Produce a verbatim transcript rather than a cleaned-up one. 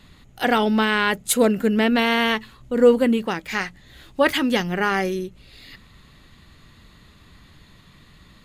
เรามาชวนคุณแม่ๆรู้กันดีกว่าค่ะว่าทำอย่างไร